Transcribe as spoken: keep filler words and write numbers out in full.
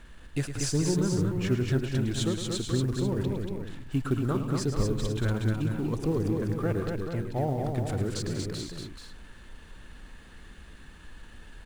If a single member should attempt to usurp supreme authority, he could not be supposed to have equal authority and credit in all the Confederate States.